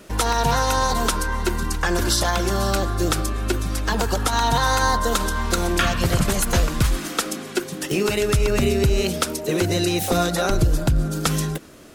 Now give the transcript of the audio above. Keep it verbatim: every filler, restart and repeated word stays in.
Parado, I no be shy, you. I no go parado, don't like it a pistol. You way, the way, way, the way, the way they live for jungle.